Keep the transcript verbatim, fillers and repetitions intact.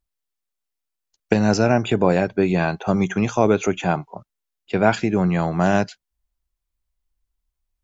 به نظرم که باید بگن تا میتونی خوابت رو کم کن که وقتی دنیا اومد